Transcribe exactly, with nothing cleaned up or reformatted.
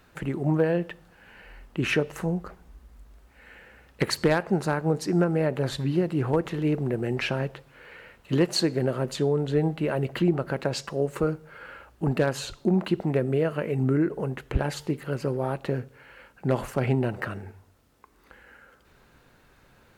für die Umwelt, die Schöpfung. Experten sagen uns immer mehr, dass wir, die heute lebende Menschheit, die letzte Generation sind, die eine Klimakatastrophe und das Umkippen der Meere in Müll- und Plastikreservate noch verhindern kann.